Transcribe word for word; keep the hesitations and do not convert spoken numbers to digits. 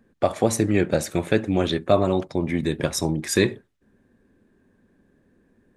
Parfois, c'est mieux parce qu'en fait, moi, j'ai pas mal entendu des personnes mixées